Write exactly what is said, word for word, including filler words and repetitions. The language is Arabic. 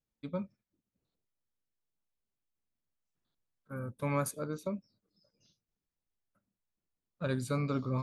تقريبا. آه، توماس اديسون. الكسندر جراهام